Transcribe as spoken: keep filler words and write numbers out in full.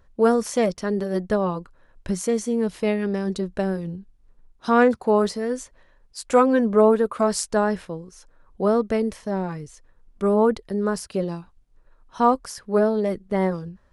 well set under the dog, possessing a fair amount of bone. Hindquarters, strong and broad across stifles, well bent thighs, broad and muscular. Hocks well let down.